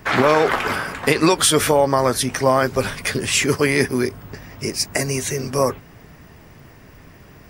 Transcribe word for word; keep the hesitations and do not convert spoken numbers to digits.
Well, it looks a formality, Clive, but I can assure you it, it's anything but.